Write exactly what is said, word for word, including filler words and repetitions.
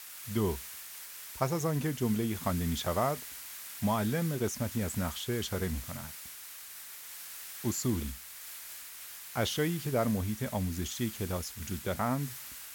دو. پس از آنکه جمله‌ای خوانده می شود، معلم به قسمتی از نقشه اشاره می کند. اصول: اشیایی که در محیط آموزشی کلاس وجود دارند